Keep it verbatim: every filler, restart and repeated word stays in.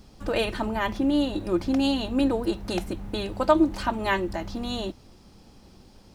ตัวเองทำงานที่นี่อยู่ที่นี่ไม่รู้อีกกี่สิบปีก็ต้องทำงานแต่ที่นี่